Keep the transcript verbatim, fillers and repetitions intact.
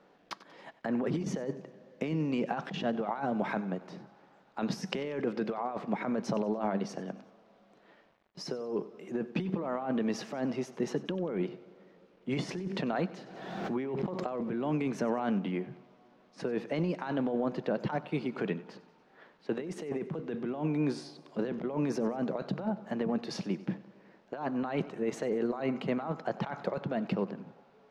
And what he said, Inni akhsha du'a Muhammad. I'm scared of the dua of Muhammad sallallahu alaihi wasallam. So the people around him, his friend, he, they said, don't worry. You sleep tonight, we will put our belongings around you. So if any animal wanted to attack you, he couldn't. So they say they put the belongings, or their belongings around Utbah and they went to sleep. That night, they say a lion came out, attacked Utbah and killed him.